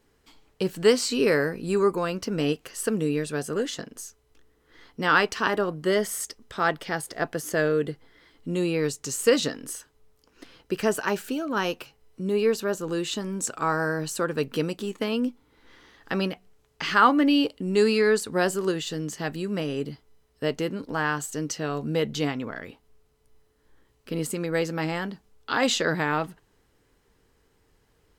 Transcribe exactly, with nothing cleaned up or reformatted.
if this year you were going to make some New Year's resolutions. Now, I titled this podcast episode New Year's Decisions because I feel like New Year's resolutions are sort of a gimmicky thing. I mean, how many New Year's resolutions have you made that didn't last until mid-January? Can you see me raising my hand? I sure have.